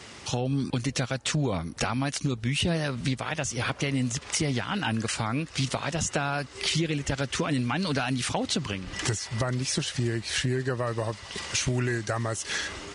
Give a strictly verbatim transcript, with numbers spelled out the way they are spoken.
Raum und Literatur. Damals nur Bücher. Wie war das? Ihr habt ja in den siebziger Jahren angefangen. Wie war das da, queere Literatur an den Mann oder an die Frau zu bringen? Das war nicht so schwierig. Schwieriger war überhaupt Schwule damals